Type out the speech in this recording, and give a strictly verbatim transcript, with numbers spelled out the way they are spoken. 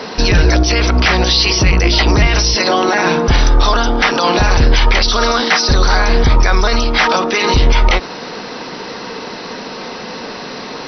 Yeah, got ten for Kendall, she say that she mad, I say don't lie. Hold up, don't lie. Past twenty-one, still high. Got money up in it.